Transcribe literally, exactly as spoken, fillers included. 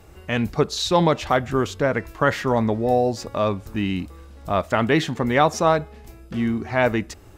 and put so much hydrostatic pressure on the walls of the uh, foundation from the outside, you have a